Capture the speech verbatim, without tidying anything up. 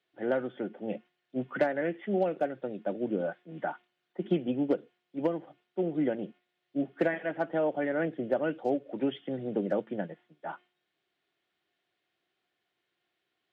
벨라루스를 통해 우크라이나를 침공할 가능성이 있다고 우려했습니다. 특히 미국은 이번 합동훈련이 우크라이나 사태와 관련한 긴장을 더욱 고조시키는 행동이라고 비난했습니다.